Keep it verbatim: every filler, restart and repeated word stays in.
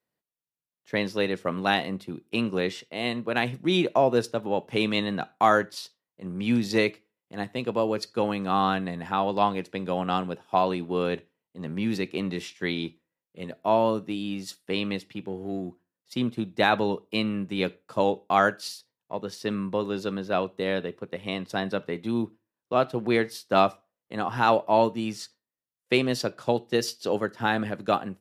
translated from Latin to English. And when I read all this stuff about payment and the arts and music, and I think about what's going on and how long it's been going on with Hollywood and the music industry and all these famous people who seem to dabble in the occult arts, all the symbolism is out there. They put the hand signs up. They do lots of weird stuff. You know, how all these famous occultists over time have gotten